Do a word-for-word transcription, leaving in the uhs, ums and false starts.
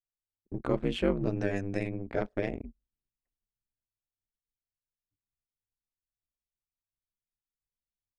Un coffee shop donde venden café.